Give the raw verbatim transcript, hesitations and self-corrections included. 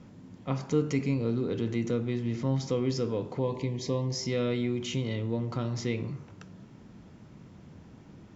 after taking a look at the database we found stories about Quah Kim Song Seah Eu Chin and Wong Kan Seng